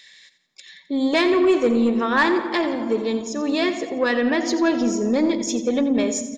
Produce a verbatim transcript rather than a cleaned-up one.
Llan widen yebɣan ad dlen tuyat war ma ttwagezmen si tlemmast.